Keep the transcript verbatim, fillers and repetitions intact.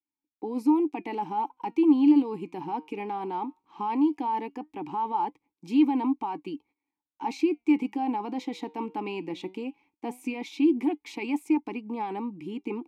Ozone पटलः अतिनीललोहितः किरणानां हानिकारकप्रभावात् जीवनं पाति। अशीत्यधिक नवदशशतं तमे दशके तस्य शीघ्रक्षयस्य परिज्ञानं भीतिम्